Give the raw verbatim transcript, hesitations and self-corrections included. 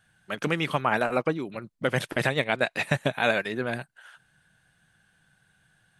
มันก็ไม่มีความหมายแล้วเราก็อยู่มันไปไปไปทั้งอย่างนั้นแหละอะไรแบบนี้ใช่ไหมฮะ